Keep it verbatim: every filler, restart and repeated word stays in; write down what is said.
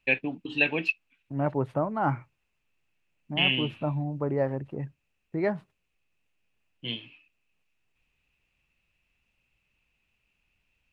क्या तू पूछ ले कुछ। मैं पूछता हूँ ना। मैं हम्म। पूछता हूँ बढ़िया करके, ठीक है। हम्म।